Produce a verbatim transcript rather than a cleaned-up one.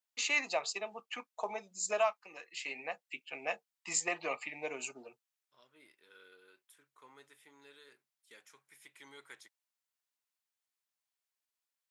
Bir şey diyeceğim. Senin bu Türk komedi dizileri hakkında şeyin ne? Fikrin ne? Dizileri diyorum. Filmleri özür dilerim. Abi e, Türk komedi filmleri ya çok bir fikrim yok açık.